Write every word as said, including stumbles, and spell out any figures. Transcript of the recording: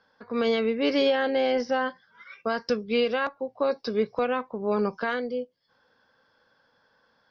kumenya Bibiliya neza watubwira kuko tubikora ku buntu kandi